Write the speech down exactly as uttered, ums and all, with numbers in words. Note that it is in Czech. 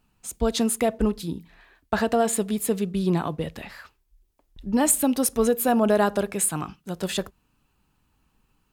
Společenské pnutí. Pachatelé se více vybíjí na obětech. Dnes jsem tu z pozice moderátorky sama, za to však